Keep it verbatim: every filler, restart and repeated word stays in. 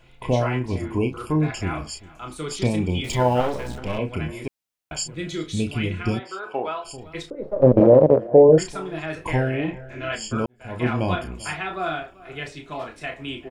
crowned with great fir trees, um, so standing tall and dark and thick, making a dense forest. Well, it's pretty fun. The forest, something that has air in it, and then I snow-covered mountains. I have a, I guess you call it a technique.